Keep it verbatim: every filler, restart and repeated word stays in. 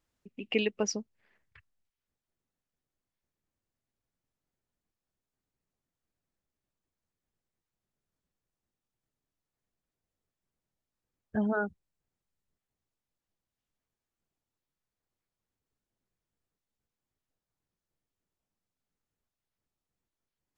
¿Y qué le pasó? Ajá.